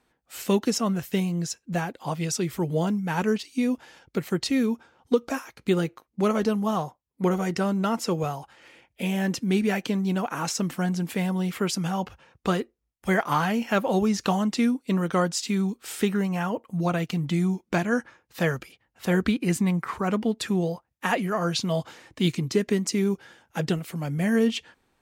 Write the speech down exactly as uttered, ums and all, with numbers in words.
Focus on the things that obviously, for one, matter to you, but for two, look back, be like, what have I done well? What have I done not so well? And maybe I can, you know, ask some friends and family for some help. But where I have always gone to in regards to figuring out what I can do better, therapy. Therapy is an incredible tool at your arsenal that you can dip into. I've done it for my marriage.